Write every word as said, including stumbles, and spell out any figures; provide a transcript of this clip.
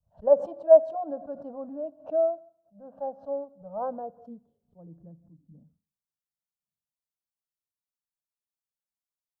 La situation ne peut évoluer que de façon dramatique pour les classes populaires.